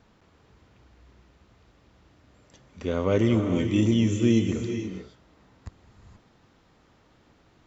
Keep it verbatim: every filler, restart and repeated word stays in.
говорю убери из игр